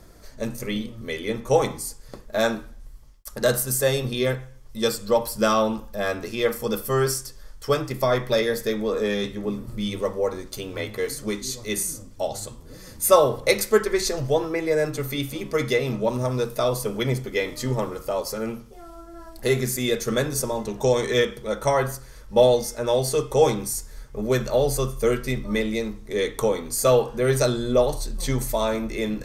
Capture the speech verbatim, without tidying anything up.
and three million coins. And that's the same here, just drops down, and here for the first twenty-five players they will uh, you will be rewarded with Kingmakers, which is awesome. So Expert Division, one million enter fee, fee per game one hundred thousand, winnings per game two hundred thousand, and here you can see a tremendous amount of coin, uh, cards, balls, and also coins, with also thirty million uh, coins. So there is a lot to find in